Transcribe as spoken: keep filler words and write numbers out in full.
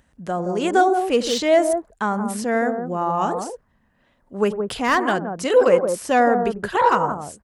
The little fish's answer was, "We cannot do it, sir, because..."